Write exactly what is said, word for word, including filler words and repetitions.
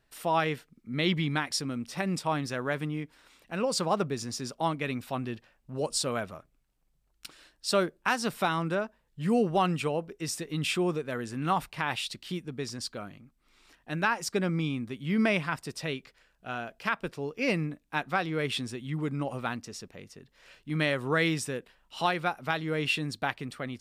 five, maybe maximum ten times their revenue. And lots of other businesses aren't getting funded whatsoever. So as a founder, your one job is to ensure that there is enough cash to keep the business going. And that's going to mean that you may have to take uh, capital in at valuations that you would not have anticipated. You may have raised at high va- valuations back in twenty